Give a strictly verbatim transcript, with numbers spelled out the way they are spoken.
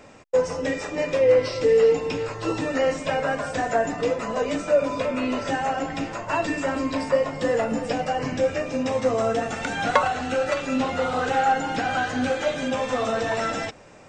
مثل بهشته تو خونه سبد سبد گلهای سرخ میخک عزیزم دوست دارم تولدت مبارک تولدت مبارک تولدت مبارک